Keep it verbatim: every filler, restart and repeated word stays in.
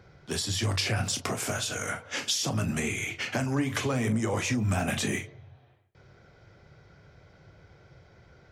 This is your chance, Professor. Summon me and reclaim your humanity.